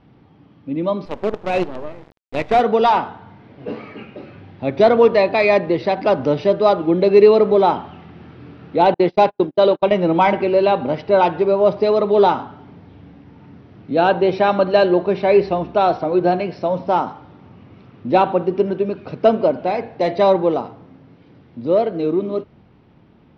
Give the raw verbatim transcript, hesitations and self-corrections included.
Minimum support price हवा. याच्यावर बोला. ह्याच्यावर बोलताय का? या देशातला दहशतवाद गुंडगिरीवर बोला. या देशात तुमच्या लोकांनी निर्माण केलेल्या भ्रष्ट राज्यव्यवस्थेवर बोला. या देशामधल्या लोकशाही संस्था, संविधानिक संस्था ज्या पद्धतीने तुम्ही खतम करताय त्याच्यावर बोला. जर नेहरूंवर